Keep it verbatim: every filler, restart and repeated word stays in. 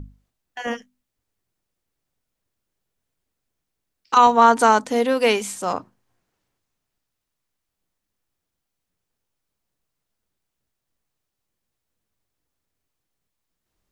응. 아, 맞아. 대륙에 있어.